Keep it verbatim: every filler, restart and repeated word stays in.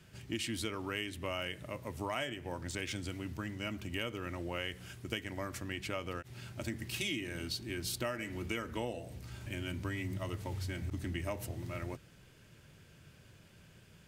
issues that are raised by a, a variety of organizations, and we bring them together in a way that they can learn from each other. I think the key is, is starting with their goal and then bringing other folks in who can be helpful no matter what.